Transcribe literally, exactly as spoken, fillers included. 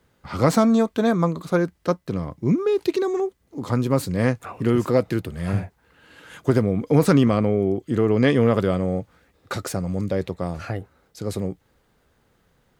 羽賀さんによってね漫画化されたってのは運命的なものを感じますね。いろいろ伺ってるとね、はい、これでもまさに今あのいろいろね世の中ではあの格差の問題とか、はい、それからその